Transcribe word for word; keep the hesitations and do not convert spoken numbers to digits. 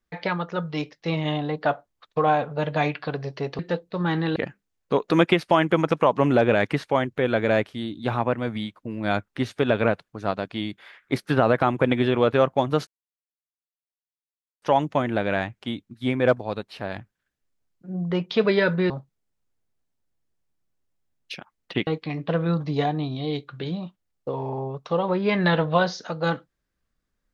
क्या मतलब देखते हैं, लाइक आप थोड़ा अगर गाइड कर देते तो। अभी तक तो मैंने ठीक है। तो तुम्हें किस पॉइंट पे मतलब प्रॉब्लम लग रहा है, किस पॉइंट पे लग रहा है कि यहाँ पर मैं वीक हूँ, या किस पे लग रहा है तुमको ज्यादा कि इस पे ज्यादा काम करने की जरूरत है, और कौन सा स्ट्रॉन्ग पॉइंट लग रहा है कि ये मेरा बहुत अच्छा है? देखिए भैया, अभी अच्छा। ठीक। एक इंटरव्यू दिया नहीं है एक भी, तो थोड़ा वही है, नर्वस अगर